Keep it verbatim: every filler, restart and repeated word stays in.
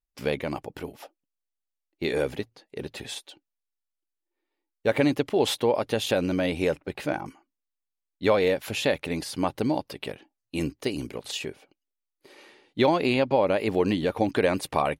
väggarna på prov. I övrigt är det tyst. Jag kan inte påstå att jag känner mig helt bekväm. Jag är försäkringsmatematiker, inte inbrottstjuv. Jag är bara i vår nya konkurrents park